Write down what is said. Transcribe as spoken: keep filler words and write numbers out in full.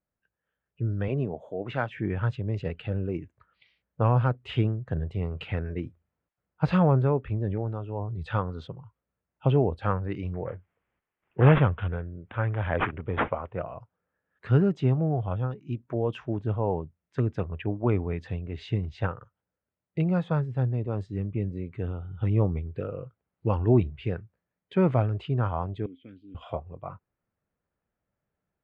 就没你我活不下去。他前面写 can't live， 然后他听可能听成 can't live。他唱完之后，评审就问他说：“你唱的是什么？”他说：“我唱的是英文。”我在想，可能他应该海选就被刷掉了。可是节目好像一播出之后，这个整个就蔚为成一个现象，应该算是在那段时间变成一个很有名的网络影片。最后 Valentina 好像就算是红了吧。